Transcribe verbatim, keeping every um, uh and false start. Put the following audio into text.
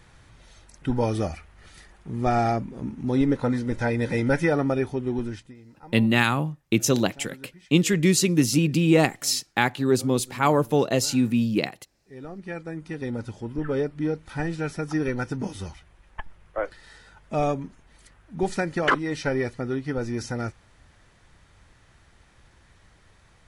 تو بازار و ما یه مکانیزم تعیین قیمتی الان برای خود گذاشتیم. And now it's electric. Introducing the Z D X, Acura's most powerful S U V yet. اعلام کردن که قیمت خودرو باید بیاد پنج درصد زیر قیمت بازار. Right. گفتن که آقای شریعت مداری که وزیر صنعت